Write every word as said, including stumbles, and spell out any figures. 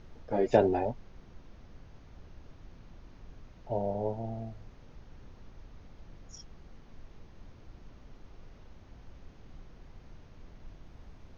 알지 않나요? 어,